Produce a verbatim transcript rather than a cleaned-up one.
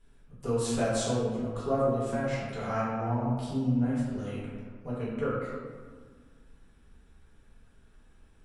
Those fat soles were cleverly fashioned to hide a long, keen knife blade, like a dirk.